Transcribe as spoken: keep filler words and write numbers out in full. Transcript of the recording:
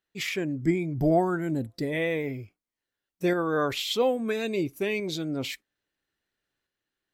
being born in a day. There are so many things in the